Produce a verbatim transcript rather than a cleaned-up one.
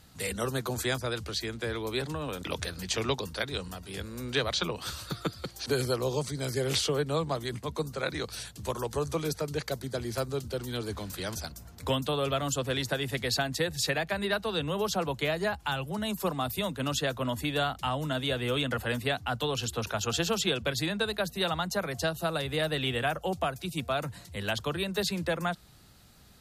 de enorme confianza del presidente del gobierno, lo que han dicho es lo contrario, más bien llevárselo. Desde luego financiar el P S O E no, más bien lo contrario. Por lo pronto le están descapitalizando en términos de confianza. Con todo, el varón socialista dice que Sánchez será candidato de nuevo salvo que haya alguna información que no sea conocida aún a día de hoy en referencia a todos estos casos. Eso sí, el presidente de Castilla-La Mancha rechaza la idea de liderar o participar en las corrientes internas